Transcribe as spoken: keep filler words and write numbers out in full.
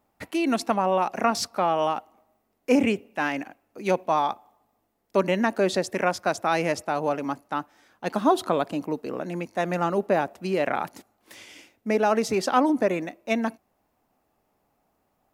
kiinnostavalla, raskaalla, erittäin jopa todennäköisesti raskaasta aiheesta huolimatta aika hauskallakin klubilla, nimittäin meillä on upeat vieraat. Meillä oli siis alun perin ennakko